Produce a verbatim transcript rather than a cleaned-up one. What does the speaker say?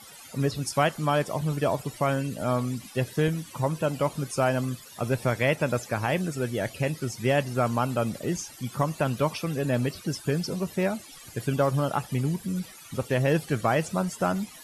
Und mir ist beim zweiten Mal jetzt auch nur wieder aufgefallen, ähm, der Film kommt dann doch mit seinem, also er verrät dann das Geheimnis oder die Erkenntnis, wer dieser Mann dann ist, die kommt dann doch schon in der Mitte des Films ungefähr. Der Film dauert hundertacht Minuten und auf der Hälfte weiß man es dann.